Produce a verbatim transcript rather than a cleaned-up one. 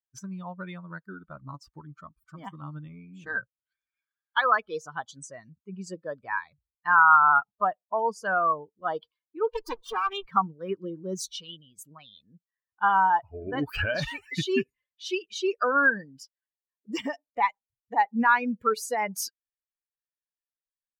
Isn't he already on the record about not supporting Trump if Trump's yeah. the nominee? Sure. I like Asa Hutchinson. I think he's a good guy. Uh, but also, like, you don't get to Johnny-come-lately Liz Cheney's lane. Uh, okay. She, she she she earned that that nine percent